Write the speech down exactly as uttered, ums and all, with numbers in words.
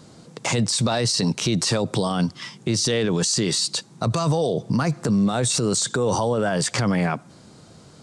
Headspace and Kids Helpline is there to assist. Above all, make the most of the school holidays coming up.